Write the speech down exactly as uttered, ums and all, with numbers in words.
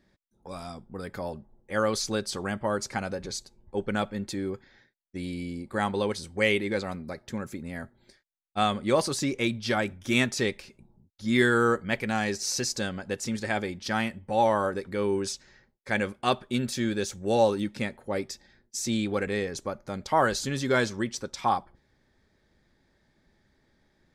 uh, what are they called? Arrow slits or ramparts, kind of that just open up into the ground below, which is way, you guys are on like two hundred feet in the air. Um, you also see a gigantic gear mechanized system that seems to have a giant bar that goes kind of up into this wall that you can't quite see what it is. But Thantara, as soon as you guys reach the top,